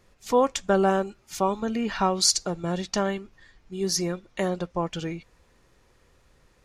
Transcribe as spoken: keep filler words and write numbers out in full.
Fort Belan formerly housed a maritime museum and a pottery.